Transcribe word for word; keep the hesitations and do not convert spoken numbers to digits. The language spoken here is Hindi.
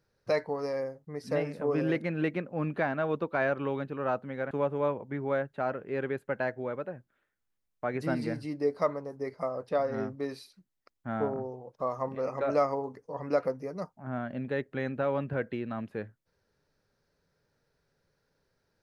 अटैक हो रहे हैं, नहीं मिसाइल्स हो अभी, रहे हैं। लेकिन लेकिन उनका है ना, वो तो कायर लोग हैं, चलो रात में करें, सुबह सुबह अभी हुआ है, चार एयरबेस पर अटैक हुआ है, पता है, जी पाकिस्तान के। जी जी, देखा मैंने, देखा चार हाँ एयरबेस को। हाँ। हाँ, हम इनका, हमला हो हमला कर दिया ना। हाँ इनका एक प्लेन था वन थर्टी नाम से,